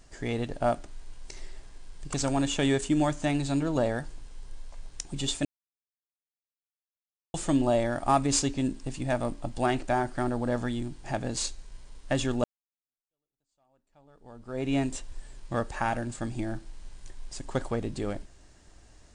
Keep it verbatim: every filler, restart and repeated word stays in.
created up because I want to show you a few more things under layer. We just finished from layer. Obviously, you can, if you have a, a blank background or whatever you have as as your layer, a solid color or a gradient or a pattern from here. It's a quick way to do it.